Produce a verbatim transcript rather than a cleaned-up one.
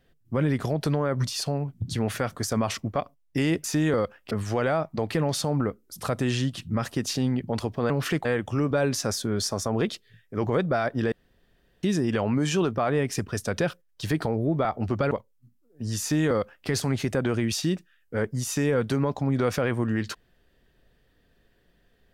Voilà les grands tenants et aboutissants qui vont faire que ça marche ou pas. Et c'est, euh, voilà, dans quel ensemble stratégique, marketing, entrepreneurial, conflit global, ça, se, ça s'imbrique. Et donc, en fait, bah, il a et il est en mesure de parler avec ses prestataires, qui fait qu'en gros, bah, on peut pas le voir. Il sait euh, quels sont les critères de réussite, euh, il sait euh, demain comment il doit faire évoluer le truc.